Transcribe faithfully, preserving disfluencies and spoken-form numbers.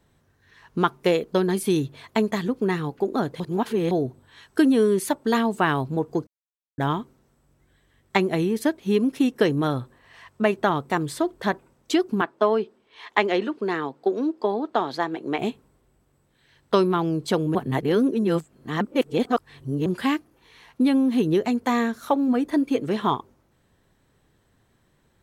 Mặc kệ tôi nói gì, anh ta lúc nào cũng ở thế ngoắt về hổ, cứ như sắp lao vào một cuộc đó. Anh ấy rất hiếm khi cởi mở, bày tỏ cảm xúc thật trước mặt tôi. Anh ấy lúc nào cũng cố tỏ ra mạnh mẽ. Tôi mong chồng mình là đứa như ám để ghét hoặc nghiêm khác, nhưng hình như anh ta không mấy thân thiện với họ.